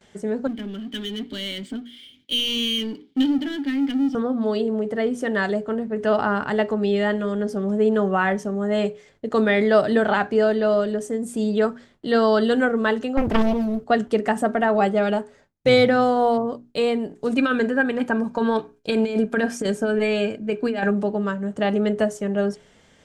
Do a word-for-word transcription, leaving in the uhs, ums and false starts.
Si me contamos también después de eso. Eh, nosotros acá en casa somos muy, muy tradicionales con respecto a, a la comida, no, no somos de innovar, somos de, de comer lo, lo rápido, lo, lo sencillo, lo, lo normal que encontramos en cualquier casa paraguaya, ¿verdad? Ujú. Pero en, últimamente también estamos como en el proceso de, de cuidar un poco más nuestra alimentación,